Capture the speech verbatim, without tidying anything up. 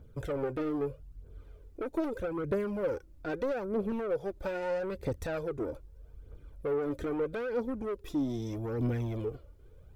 nkramadan mu wokɔ nkramadan mu a ade a wohunu wɔ hɔ paa ne kɛta ahodoɔ wɔwɔ nkramadan ahodoɔ pii wɔ man yi mu